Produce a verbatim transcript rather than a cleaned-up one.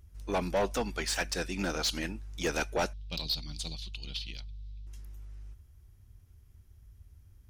L'envolta un paisatge digne d'esment i adequat per als amants de la fotografia.